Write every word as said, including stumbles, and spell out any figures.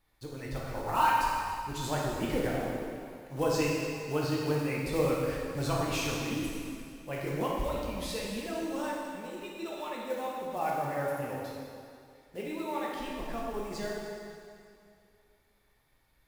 Is it when they took Herat, which is like a week ago? Was it was it when they took Mazar-i-Sharif? Like at what point do you say, you know what, maybe we don't want to give up the Bagram airfield. Maybe we want to keep a couple of these airfields.